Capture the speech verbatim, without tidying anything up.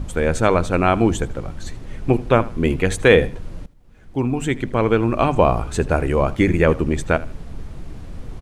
ja salasanaa muistettavaksi. Mutta minkäs teet? Kun musiikkipalvelun avaa, se tarjoaa kirjautumista